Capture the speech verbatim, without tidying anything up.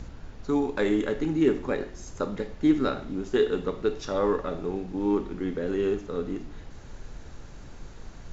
So I, I think this is quite subjective lah. You said adopted child are no good, rebellious, all this.